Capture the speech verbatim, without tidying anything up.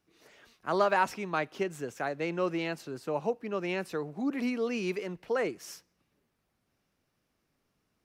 I love asking my kids this. I, they know the answer to this, so I hope you know the answer. Who did he leave in place?